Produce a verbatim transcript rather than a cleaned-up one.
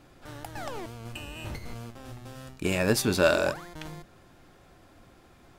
Yeah, this was a...